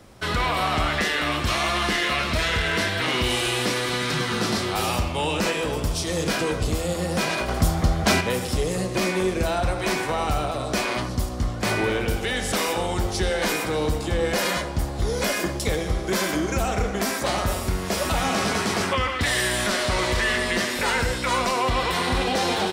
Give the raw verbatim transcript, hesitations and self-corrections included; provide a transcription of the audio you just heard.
Amore, un certo che e che delirare mi fa quel viso, un certo che che delirare mi fa.